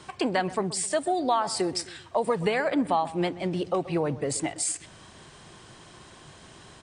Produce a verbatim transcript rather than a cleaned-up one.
protecting them from civil lawsuits over their involvement in the opioid business.